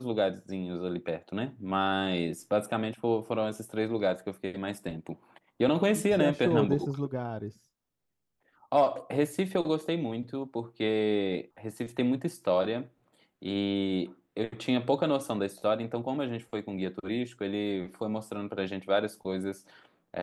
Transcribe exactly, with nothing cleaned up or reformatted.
lugarzinhos ali perto, né? Mas basicamente fo- foram esses três lugares que eu fiquei mais tempo. E eu não O que que conhecia, você né, achou desses Pernambuco. lugares? Ó, Recife eu gostei muito porque Recife tem muita história e eu tinha pouca noção da história, então como a gente foi com guia turístico, ele foi mostrando pra gente várias coisas